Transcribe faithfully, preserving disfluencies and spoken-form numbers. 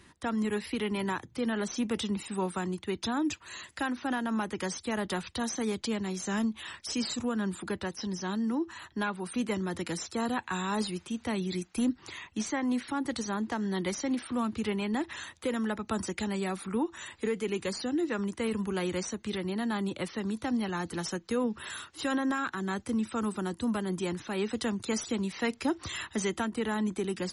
tamin'ireo firenena tena lasibatry ny fiovaovan'ny toetrandro ka ny fanana Madagasikara drafitrasa iatrehana izany sy soroana ny vokadratsiny izany no na voafidy any Madagasikara ahazo ity tahiry ity. Isan'ny fantatra izany tamin'ny nandraisany filoham-pirenena tena milapampanjakana iavoloha ireo delegasiona avy amin'ny tahirim-bola iraisam-pirenena na ny F M I tamin'ny alahady lasa teo. Fionana anatin'ny fanaovana tomba nandian'ny faefatra mikasika ny F E C izay tanterahan'ny delegasiona